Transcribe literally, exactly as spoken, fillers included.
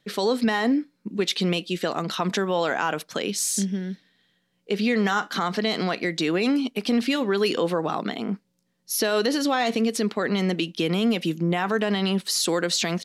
full of men, which can make you feel uncomfortable or out of place. Mm-hmm. If you're not confident in what you're doing, it can feel really overwhelming. So this is why I think it's important in the beginning, if you've never done any sort of strength